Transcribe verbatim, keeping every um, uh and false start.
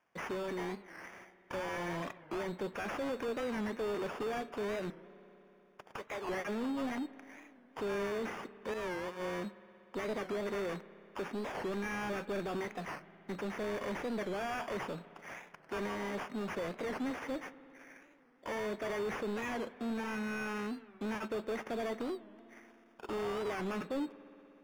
eh, y en tu caso yo creo que hay una metodología que, que estaría muy bien, que es eh, la terapia breve, que funciona de acuerdo a metas. Entonces es en verdad eso, tienes, no sé, tres meses eh, para diseñar una, una propuesta para ti y la armas juntos